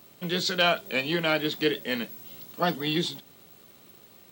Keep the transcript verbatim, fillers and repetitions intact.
Just sit out and you and I just get it in it. Like we used to do.